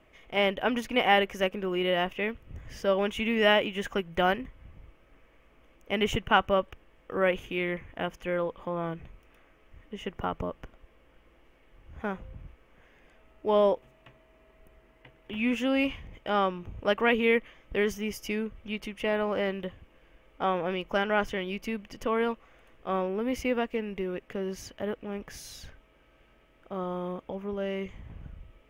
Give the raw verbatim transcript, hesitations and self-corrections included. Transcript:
And I'm just going to add it because I can delete it after. So once you do that, you just click done. And it should pop up right here after, hold on. It should pop up. Huh. Well, usually, um, like right here, there's these two, YouTube channel and, um, I mean, clan roster and YouTube tutorial. Um, let me see if I can do it, because edit links, uh, overlay,